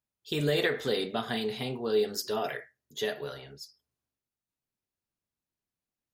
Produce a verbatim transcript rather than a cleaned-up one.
He later played behind Hank Williams' daughter, Jet Williams.